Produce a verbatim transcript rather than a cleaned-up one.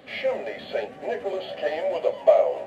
Chimney Saint Nicholas came with a bound.